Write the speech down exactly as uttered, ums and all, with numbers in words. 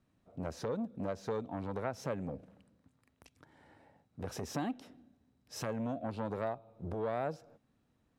Naasson, Naasson engendra Salmon. Verset cinq, Salmon engendra Boaz,